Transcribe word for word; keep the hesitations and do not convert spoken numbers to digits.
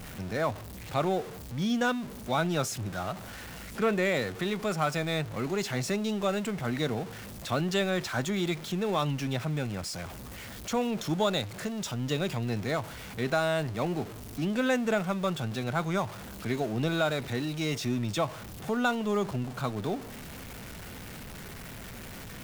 인데요. 바로 미남 왕이었습니다. 그런데 필리포 사 세는 얼굴이 잘생긴 거는 좀 별개로 전쟁을 자주 일으키는 왕 중에 한 명이었어요. 총 두 번의 큰 전쟁을 겪는데요. 일단 영국, 잉글랜드랑 한 번 전쟁을 하고요. 그리고 오늘날의 벨기에 즈음이죠. 폴랑도를 공국하고도